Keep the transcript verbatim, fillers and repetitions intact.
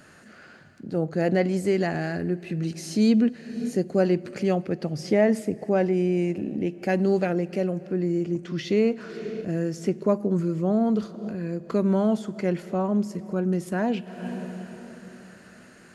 Donc, analyser la, le public cible, c'est quoi les clients potentiels, c'est quoi les, les canaux vers lesquels on peut les, les toucher, euh, c'est quoi qu'on veut vendre, euh, comment, sous quelle forme, c'est quoi le message.